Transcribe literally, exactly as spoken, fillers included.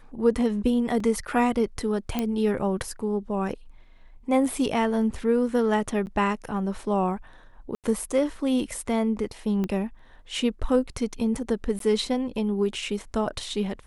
would have been a discredit to a ten-year-old schoolboy. Nancy Ellen threw the letter back on the floor. With a stiffly extended finger, she poked it into the position in which she thought she had